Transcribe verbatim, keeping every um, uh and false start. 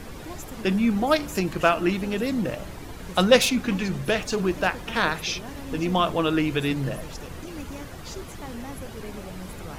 then you might think about leaving it in there. Unless you can do better with that cash, then you might want to leave it in there.